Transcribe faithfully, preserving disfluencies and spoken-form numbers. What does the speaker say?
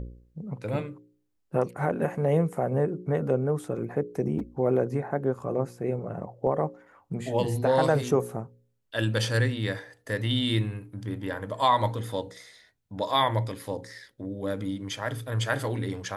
اوكي. تمام. طب هل احنا ينفع ن- نقدر نوصل للحتة دي، ولا دي حاجة خلاص هي م- ورا ومش استحالة والله نشوفها؟ البشرية تدين ب- ب- يعني بأعمق الفضل، بأعمق الفضل، ومش عارف، أنا مش عارف أقول إيه، مش